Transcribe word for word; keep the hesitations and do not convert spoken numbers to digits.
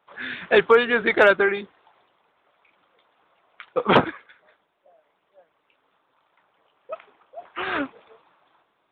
Ele põe de cara ali.